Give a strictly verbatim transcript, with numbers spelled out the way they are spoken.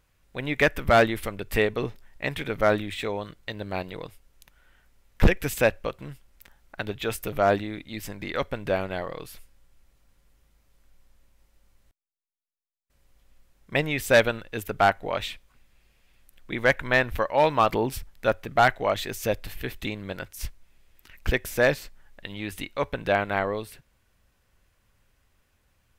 When you get the value from the table, enter the value shown in the manual. Click the Set button and adjust the value using the up and down arrows. Menu seven is the backwash. We recommend for all models that the backwash is set to fifteen minutes. Click Set and use the up and down arrows